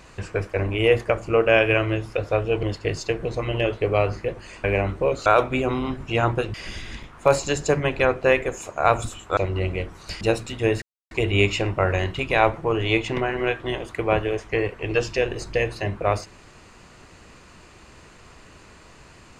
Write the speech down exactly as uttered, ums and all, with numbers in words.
Discuss करेंगे। ये इसका फ्लो डायग्राम है। सबसे पहले इसके स्टेप को समझ लें, उसके बाद इसके डायग्राम को। अभी हम यहाँ पर फर्स्ट स्टेप में क्या होता है कि आप समझेंगे जस्ट जो इसके रिएक्शन पढ़ रहे हैं, ठीक है, आपको रिएक्शन माइंड में रखने हैं। उसके बाद जो इसके इंडस्ट्रियल स्टेप्स हैं, प्रोसेस